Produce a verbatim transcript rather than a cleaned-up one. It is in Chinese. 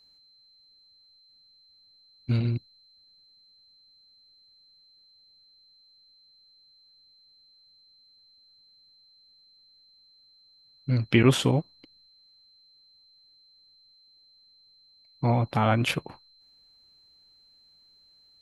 嗯嗯，比如说哦，打篮球。